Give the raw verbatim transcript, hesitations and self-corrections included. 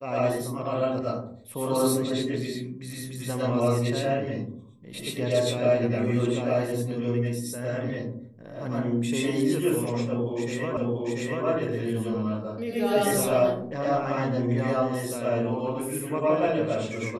ailesini arar da sonrasında işte biz, biz bizden vazgeçer mi? İşte gerçek aileden, biyolojik ailesine dönmek ister mi? Hani bir şey izliyor sonuçta, o şey var, o şey var ya televizyonlarda. Esra, yani aynen Müge Anlı Esra'yla orada bir sürü haberle karşılaşıyor.